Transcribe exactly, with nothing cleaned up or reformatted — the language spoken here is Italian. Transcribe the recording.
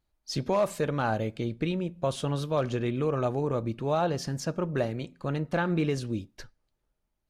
Si può affermare che i primi possono svolgere il loro lavoro abituale senza problemi con entrambi le suite.